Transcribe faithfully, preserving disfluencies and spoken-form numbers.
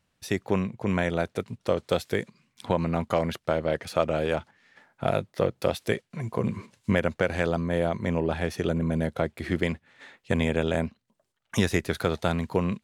kun, kun meillä, että toivottavasti huomenna on kaunis päivä eikä sada ja ää, toivottavasti niin kun meidän perheellämme ja minun läheisillä niin menee kaikki hyvin ja niin edelleen. Ja sitten jos katsotaan niin kun